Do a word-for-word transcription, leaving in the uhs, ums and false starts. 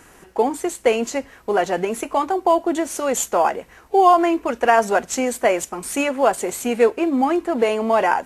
consistente, o lajadense conta um pouco de sua história. O homem por trás do artista é expansivo, acessível e muito bem-humorado.